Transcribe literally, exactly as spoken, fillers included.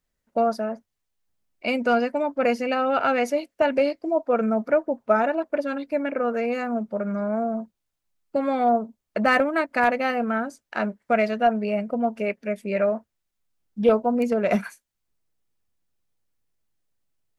cosas. Entonces, como por ese lado, a veces tal vez es como por no preocupar a las personas que me rodean o por no, como dar una carga además, por eso también como que prefiero yo con mi soledad.